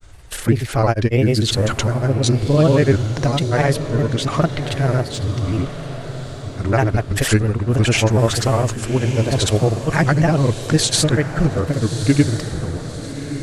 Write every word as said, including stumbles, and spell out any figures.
Forty-five days of trial was employed with dotting icebergs and hunting chance of the lead. And ran back figured with a straw staff, fooling the vessel, hanging out of this story could have ever given to